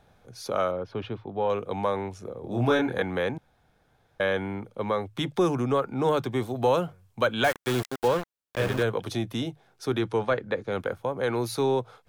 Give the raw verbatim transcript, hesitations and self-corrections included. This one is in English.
uh, social football amongst uh, women and men, and among people who do not know how to play football but like playing football and they don't have opportunity, so they provide that kind of platform. And also